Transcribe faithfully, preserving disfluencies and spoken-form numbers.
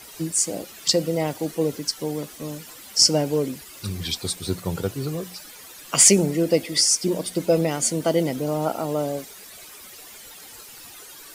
více před nějakou politickou jako svévolí. Můžeš to zkusit konkretizovat? Asi můžu, teď už s tím odstupem, já jsem tady nebyla, ale